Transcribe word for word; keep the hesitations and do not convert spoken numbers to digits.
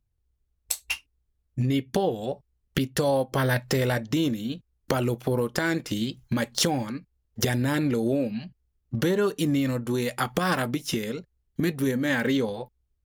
ni po pi to pa latela dini pa Luprotanti macon Janan Luwum bedo i nino dwe apar abicel me dwe me aryo